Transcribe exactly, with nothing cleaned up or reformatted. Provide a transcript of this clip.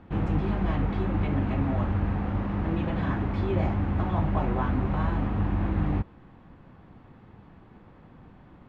จริงๆที่ทำงานทุกที่มันเป็นเหมือนกันหมดมันมีปัญหาทุกที่แหละต้องลองปล่อยวางดูบ้าง